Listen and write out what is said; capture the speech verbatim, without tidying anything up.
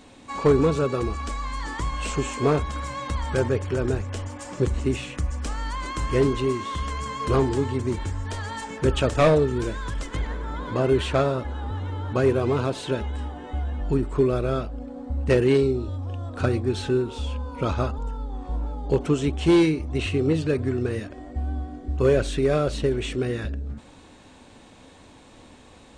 koymaz adama. Susmak ve beklemek müthiş. Genciz, namlu gibi ve çatal yürek. Barışa, bayrama hasret. Uykulara derin, kaygısız, rahat. Otuz iki dişimizle gülmeye, doyasıya sevişmeye,